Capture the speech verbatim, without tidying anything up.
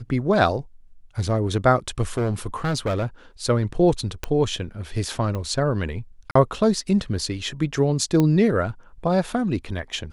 be well, as I was about to perform for Crasweller so important a portion of his final ceremony, our close intimacy should be drawn still nearer by a family connection.